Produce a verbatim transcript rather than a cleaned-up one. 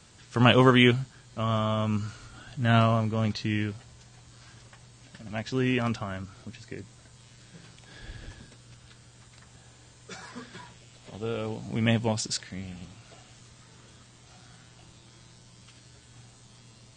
for my overview, um, now I'm going to, I'm actually on time, which is good. Although we may have lost the screen.